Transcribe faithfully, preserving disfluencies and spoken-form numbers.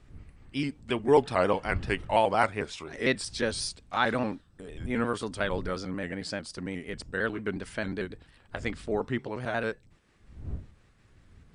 eat the world title and take all that history. It's just, I don't, the Universal title doesn't make any sense to me. It's barely been defended. I think four people have had it.